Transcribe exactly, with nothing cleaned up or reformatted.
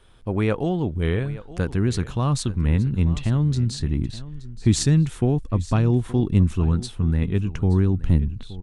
But we are all aware that there is a class of men in towns and cities who send forth a baleful influence from their editorial pens,